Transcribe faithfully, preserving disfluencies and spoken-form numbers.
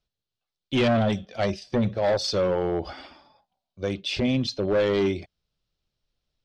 Yeah, and I, I think also they changed the way